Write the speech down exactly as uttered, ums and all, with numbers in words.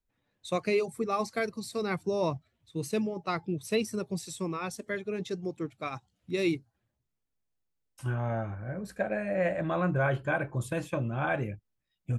Só que aí eu fui lá, os caras da concessionária falaram, ó, se você montar com sem ser na concessionária, você perde a garantia do motor do carro. E aí? Ah, é, os caras é, é malandragem, cara, concessionária.